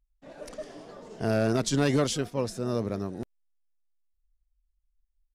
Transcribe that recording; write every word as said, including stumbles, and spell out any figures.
E, znaczy najgorszy w Polsce, no dobra, no.